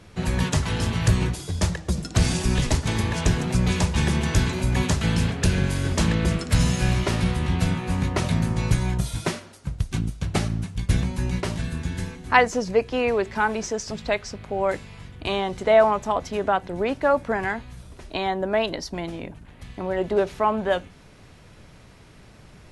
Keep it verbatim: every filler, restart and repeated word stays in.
Hi, this is Vicki with Conde Systems Tech Support, and today I want to talk to you about the Ricoh printer and the maintenance menu. And we're going to do it from the